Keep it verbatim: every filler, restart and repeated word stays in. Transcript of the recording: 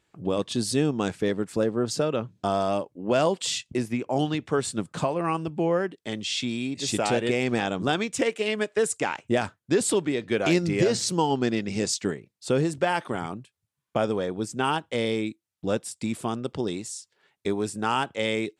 Welch is Zoom, my favorite flavor of soda. Uh, Welch is the only person of color on the board, and she decided, she took aim at him. Let me take aim at this guy. Yeah. This will be a good idea. In this moment in history. So his background, by the way, was not a let's defund the police. It was not a